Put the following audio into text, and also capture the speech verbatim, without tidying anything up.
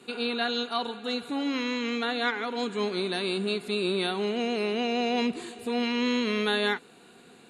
إلى الأرض ثم يعرج إليه في يوم ثم يعرج